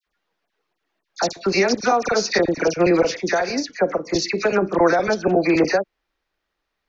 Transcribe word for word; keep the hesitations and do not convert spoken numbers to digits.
Estudiants d'altres centres universitaris que participen en programes de mobilitat